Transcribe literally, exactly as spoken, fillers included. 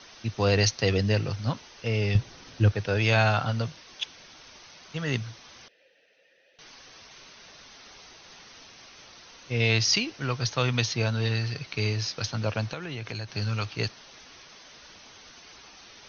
y poder este venderlos, ¿no? Eh, lo que todavía ando... Dime, dime. Eh, sí, lo que he estado investigando es que es bastante rentable, ya que la tecnología